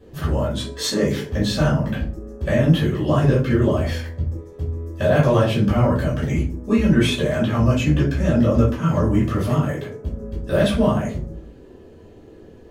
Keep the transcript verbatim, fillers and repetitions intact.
ones safe and sound, and to light up your life. At Appalachian Power Company, we understand how much you depend on the power we provide. That's why